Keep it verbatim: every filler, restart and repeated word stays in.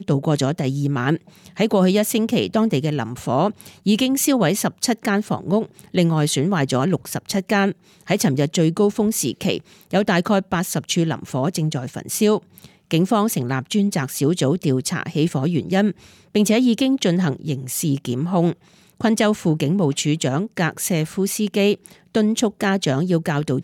度過咗第二晚。喺過去一星期，當地嘅林火已經燒毀十七間房屋，另外損壞咗六十七間。喺尋日最高峰時期，有大概八十處林火正在焚燒。警方成立專責小組調查起火原因，並且已經進行刑事檢控。昆州副警務處長格謝夫斯基敦促家長要教導